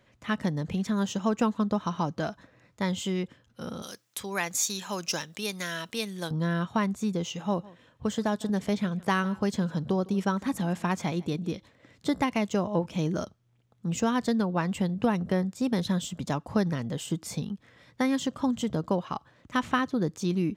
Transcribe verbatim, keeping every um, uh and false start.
他可能平常的时候状况都好好的，但是呃，突然气候转变啊，变冷啊，换季的时候，或是到真的非常脏，灰尘很多的地方，它才会发起来一点点，这大概就 OK 了。你说它真的完全断根，基本上是比较困难的事情，但要是控制得够好，它发作的几率